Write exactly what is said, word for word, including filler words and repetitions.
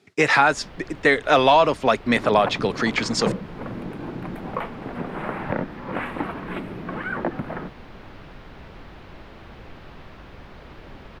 it has there a lot of like mythological creatures and stuff.